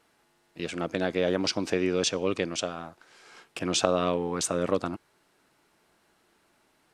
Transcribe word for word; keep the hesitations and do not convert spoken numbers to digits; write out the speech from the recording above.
Y es una pena que hayamos concedido ese gol que nos ha, que nos ha dado esta derrota, ¿no?